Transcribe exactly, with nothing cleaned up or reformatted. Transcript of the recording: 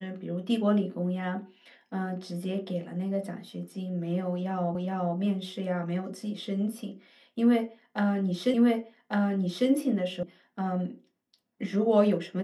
比如帝国理工呀，嗯，直接给了那个奖学金，没有要要面试呀，没有自己申请。因为，呃，你申因为，呃，你申请的时候，嗯，如果有什么